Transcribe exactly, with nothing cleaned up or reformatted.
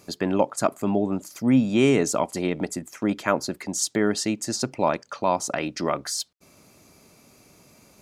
has been locked up for more than three years after he admitted three counts of conspiracy to supply Class A drugs.